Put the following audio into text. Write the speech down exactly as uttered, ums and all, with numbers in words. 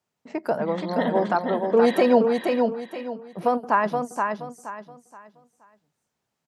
Ficando, agora vamos voltar para o item um, item um, item um. Vantagem, vantagem, vantagem, vantagem.